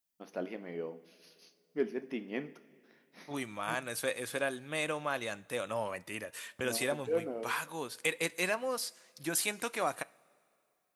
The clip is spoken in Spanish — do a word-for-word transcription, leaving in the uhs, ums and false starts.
Nostalgia me dio el sentimiento. Uy, mano, eso, eso era el mero maleanteo. No, mentiras. Pero sí No, éramos yo muy no. vagos. Er- er- éramos, yo siento que